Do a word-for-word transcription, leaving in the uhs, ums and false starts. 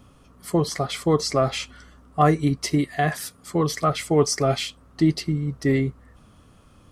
forward slash forward slash I E T F forward slash forward slash D T D